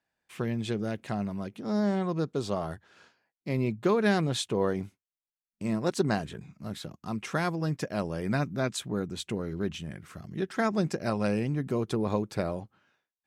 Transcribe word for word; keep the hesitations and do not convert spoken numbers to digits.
fringe of that kind. I'm like, eh, a little bit bizarre. And you go down the story, and let's imagine, like so, I'm traveling to L A, and that, that's where the story originated from. You're traveling to L A, and you go to a hotel,